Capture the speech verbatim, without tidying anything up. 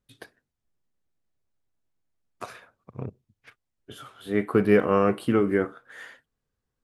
J'ai codé un keylogger.